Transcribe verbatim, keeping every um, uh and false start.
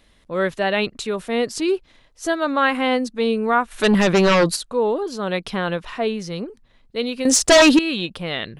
Or if that ain't to your fancy, some of my hands being rough and having old scores on account of hazing, then you can stay here, you can.